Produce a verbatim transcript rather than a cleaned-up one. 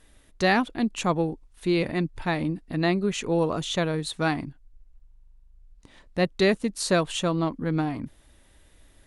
Doubt and trouble, fear and pain, and anguish all are shadows vain, that death itself shall not remain.